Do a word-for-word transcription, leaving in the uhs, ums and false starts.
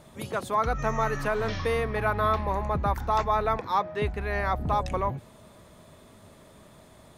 सभी का स्वागत है हमारे चैनल पे। मेरा नाम मोहम्मद आफ्ताब आलम, आप देख रहे हैं आफ्ताब ब्लॉग।